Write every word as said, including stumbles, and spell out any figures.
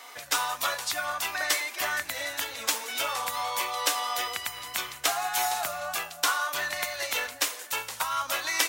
I'm a Jamaican in New York. Oh, I'm an alien. I'm a